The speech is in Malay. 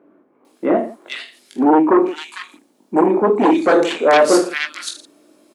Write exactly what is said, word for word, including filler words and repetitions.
ya, mengikut mengikuti per, uh, per,